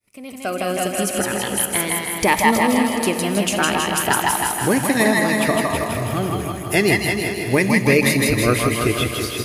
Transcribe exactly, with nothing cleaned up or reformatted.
Photos of these brownies and definitely give them a try yourself. When can I have my chocolate? I'm hungry. Anyway, Wendy Bakes and Commercial Kitchens.